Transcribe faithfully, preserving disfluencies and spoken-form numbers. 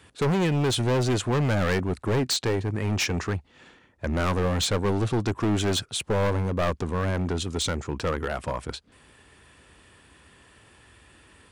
So he and Miss Vezzis were married with great state and ancientry, and now there are several little De Cruzes sprawling about the verandas of the Central Telegraph Office.